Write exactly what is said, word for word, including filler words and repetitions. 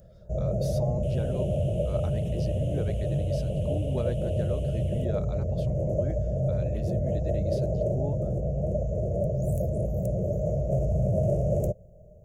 heu, sans dialogue, heu, avec les élus, avec les délégués syndicaux ou avec un dialogue réduit à à la portion congrue, heu, les élus, les délégués syndicaux